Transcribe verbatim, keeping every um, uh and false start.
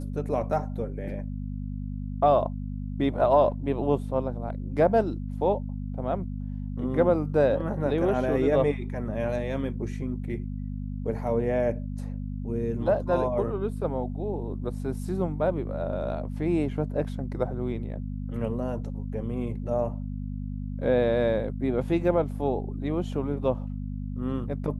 بتطلع تحت ولا ايه؟ اه بيبقى اه بيبقى بص هقول لك على حاجة. جبل فوق، تمام. امم الجبل ده احنا ليه كان على وش وليه ظهر. ايامي كان على ايامي بوشينكي والحاويات لا ده والمنقار. كله لسه موجود، بس السيزون بقى بيبقى فيه شوية اكشن كده حلوين يعني. والله طب جميل. اه آه بيبقى فيه جبل فوق ليه وش وليه ظهر. امم انت